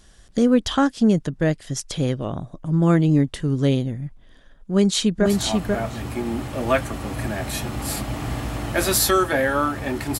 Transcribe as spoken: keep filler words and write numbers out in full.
They were talking at the breakfast table a morning or two later when she brought when she brought making electrical connections. As a surveyor and